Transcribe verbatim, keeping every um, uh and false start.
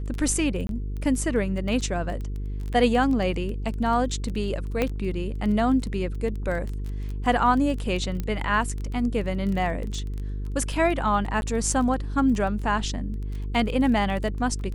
The proceeding, considering the nature of it, that a young lady, acknowledged to be of great beauty and known to be of good birth, had on the occasion been asked and given in marriage, was carried on after a somewhat humdrum fashion, and in a manner that must be